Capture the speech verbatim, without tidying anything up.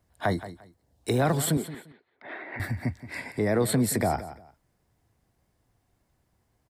はい。エアロスミス。エアロスミスが